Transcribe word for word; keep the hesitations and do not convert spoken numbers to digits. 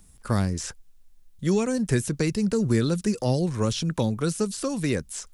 cries. You are anticipating the will of the All-Russian Congress of Soviets.